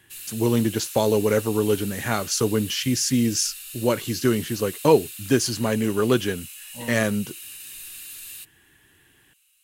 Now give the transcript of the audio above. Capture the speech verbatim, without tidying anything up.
willing to just follow whatever religion they have. So when she sees what he's doing, she's like, oh, this is my new religion. Mm. And